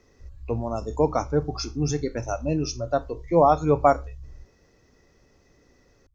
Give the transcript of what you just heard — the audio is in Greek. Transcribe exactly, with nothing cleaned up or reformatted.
Το μοναδικό καφέ που ξυπνούσε και πεθαμένους μετά από το πιο άγριο πάρτι.